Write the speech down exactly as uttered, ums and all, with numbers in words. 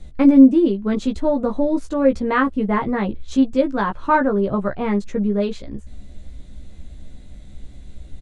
And indeed, when she told the whole story to Matthew that night, she did laugh heartily over Anne's tribulations.